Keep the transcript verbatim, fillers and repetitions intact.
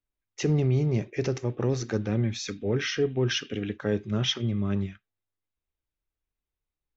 Тем не менее, этот вопрос с годами все больше и больше привлекает наше внимание.